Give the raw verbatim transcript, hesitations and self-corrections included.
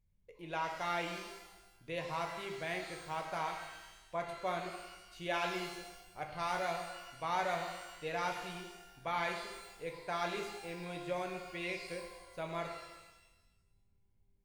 इलाकाई देहाती बैंक खाता पचपन छियालीस अठारह बारह तेरासी बाईस इकतालीस ऐमेज़ौन पेक समर्थ